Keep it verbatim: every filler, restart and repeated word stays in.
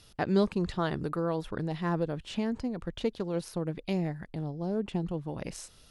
At milking time, the girls were in the habit of chanting a particular sort of air in a low, gentle voice.